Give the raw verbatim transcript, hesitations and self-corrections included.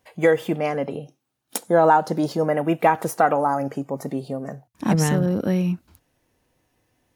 your humanity. You're allowed to be human, and we've got to start allowing people to be human. Absolutely. Amen.